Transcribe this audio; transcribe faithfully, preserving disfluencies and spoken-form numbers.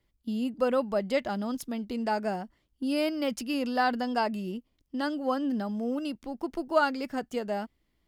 ಈಗ್ ಬರೋ ಬಜೆಟ್ ಅನೌನ್ಸ್‌ಮೆಂಟಿಂದಾಗ ಏನ್ ನೆಚ್ಚಿಗಿ ಇರ್ಲಾರ್ದಂಗಾಗಿ ನಂಗ್ ಒಂದ್ ನಮೂನಿ ಪುಕುಪುಕು ಆಗ್ಲಿಕ್ ಹತ್ಯದ.